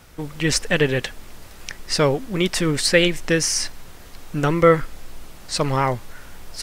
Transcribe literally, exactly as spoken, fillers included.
just edit it. So we need to save this number somehow.